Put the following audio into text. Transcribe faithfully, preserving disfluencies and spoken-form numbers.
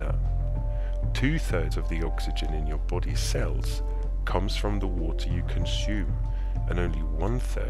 Two-thirds of the oxygen in your body's cells comes from the water you consume, and only one-third